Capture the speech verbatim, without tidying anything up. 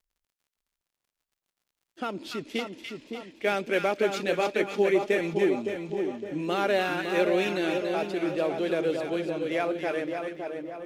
Am citit că a întrebat-o cineva pe Corrie ten Boom, marea eroină a celui de-al doilea război mondial, care